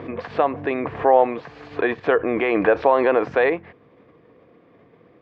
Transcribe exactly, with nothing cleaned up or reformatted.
something from a certain game. That's all I'm gonna say.